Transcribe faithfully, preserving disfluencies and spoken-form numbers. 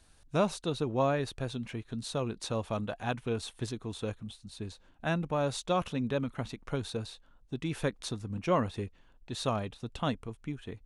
Thus does a wise peasantry console itself under adverse physical circumstances, and by a startling democratic process, the defects of the majority decide the type of beauty.